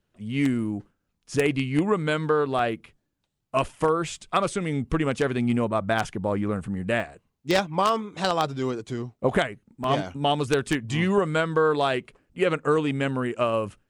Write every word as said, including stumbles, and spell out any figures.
you, Zay, do you remember like a first? I'm assuming pretty much everything you know about basketball you learned from your dad. Yeah, mom had a lot to do with it too. Okay, mom, yeah. mom was there too. Do you remember like? Do you have an early memory of